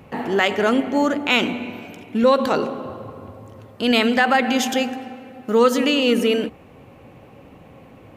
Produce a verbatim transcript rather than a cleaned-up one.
like Rangpur and Lothal in Ahmedabad district. Rojdi is in